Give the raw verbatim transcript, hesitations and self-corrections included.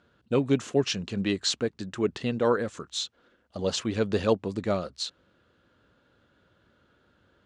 No good fortune can be expected to attend our efforts unless we have the help of the gods.